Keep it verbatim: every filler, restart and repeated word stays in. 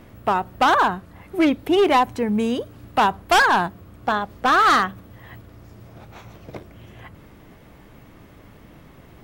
Papa. Repeat after me. Papa. Papa.